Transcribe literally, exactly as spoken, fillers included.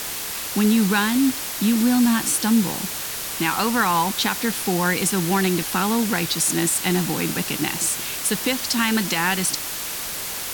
When you run, you will not stumble. Now, overall, chapter four is a warning to follow righteousness and avoid wickedness. It's the fifth time a dad is